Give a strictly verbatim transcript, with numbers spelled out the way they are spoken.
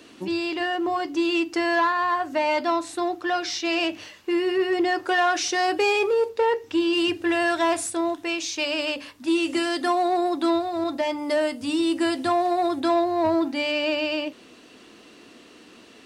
Ville maudite avait dans son clocher une cloche bénite qui pleurait son péché. Digue don don den, digue don don dé.